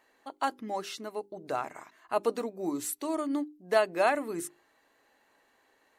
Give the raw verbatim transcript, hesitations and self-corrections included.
от мощного удара, а по другую сторону Дагар высказал.